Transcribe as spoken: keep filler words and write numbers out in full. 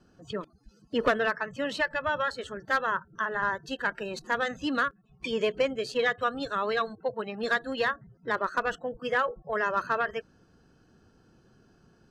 Y cuando la canción se acababa, se soltaba a la chica que estaba encima y depende si era tu amiga o era un poco enemiga tuya, la bajabas con cuidado o la bajabas de...